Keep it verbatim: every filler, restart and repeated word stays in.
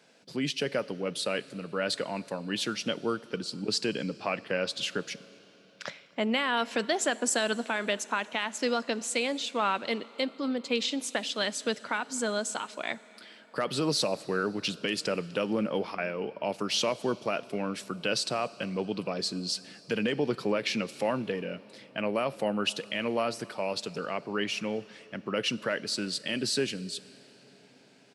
Please check out the website for the Nebraska On-Farm Research Network that is listed in the podcast description. And now, for this episode of the Farm Bits podcast, we welcome Sam Schwab, an implementation specialist with Cropzilla Software. Cropzilla Software, which is based out of Dublin, Ohio, offers software platforms for desktop and mobile devices that enable the collection of farm data and allow farmers to analyze the cost of their operational and production practices and decisions